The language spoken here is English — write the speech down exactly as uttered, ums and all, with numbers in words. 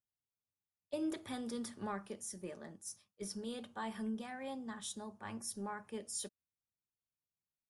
Independent market surveillance is made by Hungarian National Bank's Market Surveillance.